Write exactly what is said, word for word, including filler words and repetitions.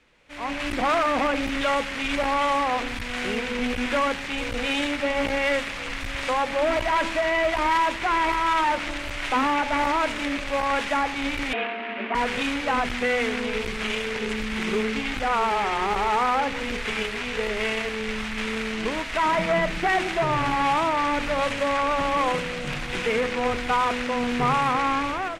অন্ধ হইল প্রিয় ইন্দ্র চিনিবে তব আসে আকাশ তারা দীপ জ্বালি লাগি আছে ভুলিয়া শিশিরে লুকায়েছে স্বর্গ দেবতা তোমার